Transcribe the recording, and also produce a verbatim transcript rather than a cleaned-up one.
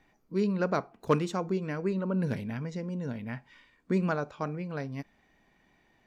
วิ่งแล้วแบบคนที่ชอบวิ่งนะวิ่งแล้วมันเหนื่อยนะไม่ใช่ไม่เหนื่อยนะวิ่งมาราธอนวิ่งอะไรเงี้ย